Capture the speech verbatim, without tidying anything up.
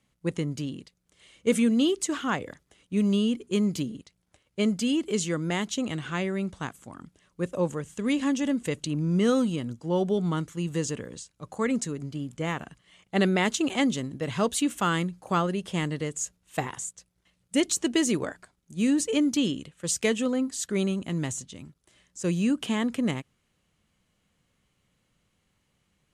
with Indeed. If you need to hire, you need Indeed. Indeed is your matching and hiring platform with over three hundred fifty million global monthly visitors, according to Indeed data, and a matching engine that helps you find quality candidates fast. Ditch the busy work. Use Indeed for scheduling, screening, and messaging so you can connect